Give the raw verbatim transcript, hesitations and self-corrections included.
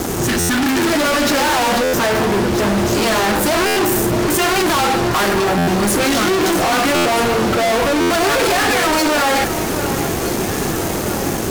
Yeah, siblings, siblings argue, especially just argue on go. When we were younger, we were like,